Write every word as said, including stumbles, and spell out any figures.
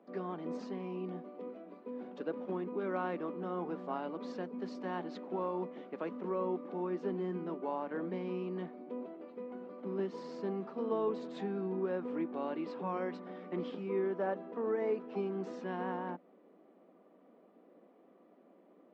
gone insane, to the point where I don't know if I'll upset the status quo if I throw poison in the water main. Listen close to everybody's heart and hear that breaking sound.